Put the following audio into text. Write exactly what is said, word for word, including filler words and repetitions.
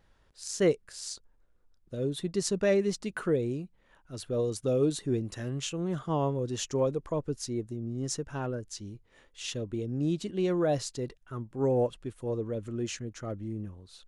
six. Those who disobey this decree, as well as those who intentionally harm or destroy the property of the municipality, shall be immediately arrested and brought before the revolutionary tribunals.